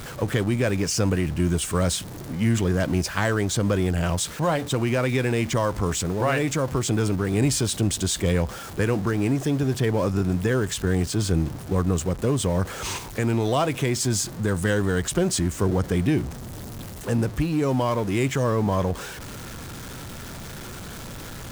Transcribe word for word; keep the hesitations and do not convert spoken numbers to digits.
okay, we got to get somebody to do this for us. Usually that means hiring somebody in-house. Right. So we got to get an H R person. Well, right. An H R person doesn't bring any systems to scale. They don't bring anything to the table other than their experiences, and Lord knows what those are. And in a lot of cases, they're very, very expensive for what they do. And the P E O model, the H R O model,